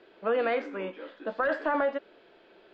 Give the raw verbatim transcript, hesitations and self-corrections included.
really nicely. The first time I did